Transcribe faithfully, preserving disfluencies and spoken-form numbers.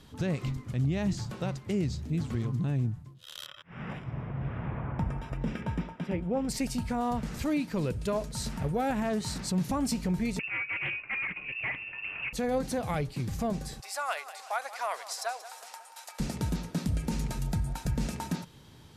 Dick. And yes, that is his real name. Take one city car, three coloured dots, a warehouse, some fancy computer... Toyota I Q font. Designed by the car itself.